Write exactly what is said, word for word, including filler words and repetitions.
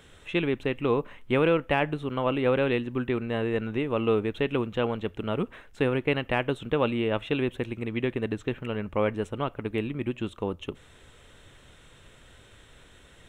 Official వెబ్సైట్లో ఎవరెవరు tattoos ఉన్న వాళ్ళు ఎవరెవరు ఎలిజిబిలిటీ ఉన్నది అన్నది వాళ్ళు వెబ్సైట్లో ఉంచాము అని చెప్తున్నారు. సో ఎవరికైనా టాటూస్ ఉంటే వాళ్ళు ఈ అఫీషియల్ వెబ్సైట్ లింక్ వీడియో కింద డిస్క్రిప్షన్లో నేను ప్రొవైడ్ చేస్తాను, అక్కడికి వెళ్ళి మీరు చూసుకోవచ్చు.